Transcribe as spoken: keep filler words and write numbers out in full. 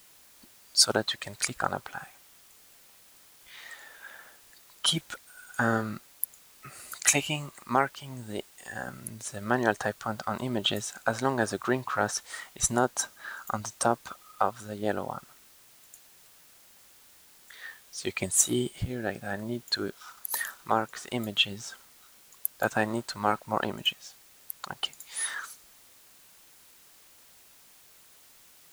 so that you can click on apply. Keep um, clicking, marking the, um, the manual type font on images as long as the green cross is not on the top of the yellow one. So you can see here that I need to mark the images, that I need to mark more images. Okay.